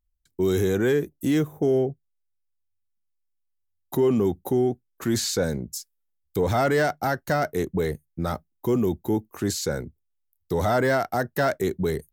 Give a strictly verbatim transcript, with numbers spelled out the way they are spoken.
ohere ịhụ Konoko Crescent, tụgharịa aka ekpe na Konoko Crescent, tụgharịa aka ekpe